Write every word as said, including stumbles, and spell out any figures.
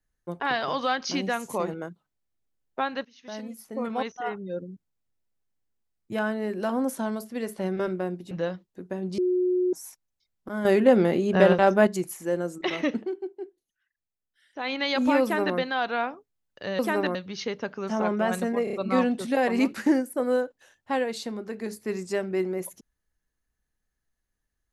Çok He, o kötü. zaman Ben çiğden hiç koy. sevmem. Ben de Ben pişmişini hiç hiç sevmem. koymayı Hatta sevmiyorum. yani lahana sarması bile sevmem ben. Bir, De. ben c- ha, öyle mi? İyi, Evet. beraber cinsiz en azından. Sen yine İyi o yaparken de zaman. beni ara. Ee, O Kendi zaman. bir şey takılırsak Tamam, da ben hani seni burada ne yapıyoruz görüntülü falan. arayıp sana her aşamada göstereceğim benim eski